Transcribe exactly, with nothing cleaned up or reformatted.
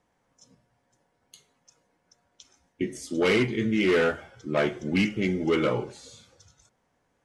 It swayed in the air like weeping willows.